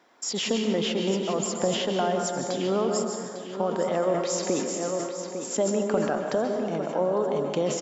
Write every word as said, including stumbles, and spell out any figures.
precision machining of specialized materials for the aerospace, semiconductor, and oil and gas